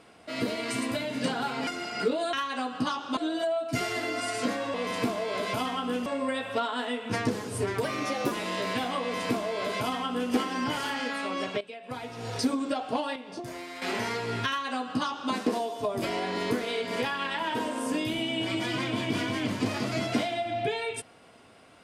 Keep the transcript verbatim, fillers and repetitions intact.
Good, I don't pop my look and so what's going on in the refined. So wouldn't you like to know what's going on in my mind? So let me get right to the point. I don't pop my cork for every guy I see.